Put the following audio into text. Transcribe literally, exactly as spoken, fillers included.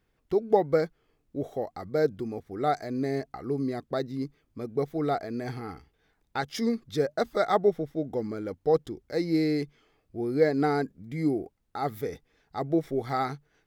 Togbɔ be woxɔ abe domeƒola ene alo miakpadzi megbeƒola ene hã, atsu dze eƒe aboƒoƒo gɔme le Porto eye wòɣe na Dio Ave aboƒoha